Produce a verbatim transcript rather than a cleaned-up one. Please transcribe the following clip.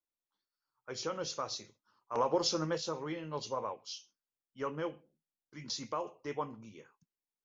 Això no és fàcil. A la borsa només s'arruïnen els babaus, i el meu principal té bon guia.